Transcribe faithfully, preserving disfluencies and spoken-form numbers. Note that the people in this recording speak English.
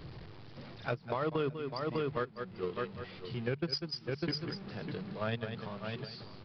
As Marlowe, Marlowe, Marlowe, he notices the superintendent lying unconscious.